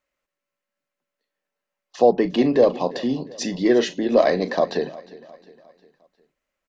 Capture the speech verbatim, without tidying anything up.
Vor Beginn der Partie zieht jeder Spieler eine Karte.